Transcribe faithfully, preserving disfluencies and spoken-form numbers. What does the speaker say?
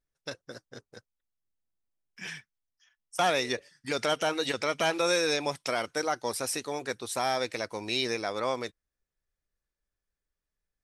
¿Sabes? Yo, yo tratando, yo tratando de demostrarte la cosa así como que tú sabes que la comida y la broma.